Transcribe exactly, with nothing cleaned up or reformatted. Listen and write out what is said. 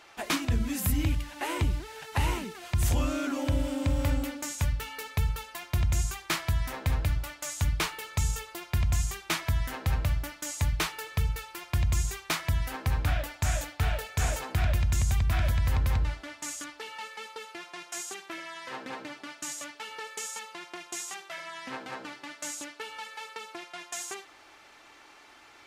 Une musique, hey, hey, frelon.